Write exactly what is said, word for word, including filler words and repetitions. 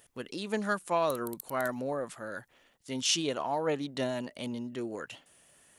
Would even her father require more of her than she had already done and endured?